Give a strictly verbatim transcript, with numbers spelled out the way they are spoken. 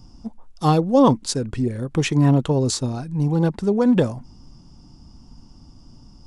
"I won't," said Pierre, pushing Anatole aside, and he went up to the window.